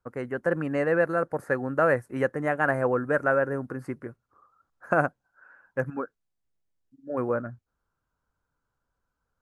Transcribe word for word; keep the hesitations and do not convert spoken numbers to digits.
Ok, yo terminé de verla por segunda vez y ya tenía ganas de volverla a ver desde un principio. Es muy, muy buena.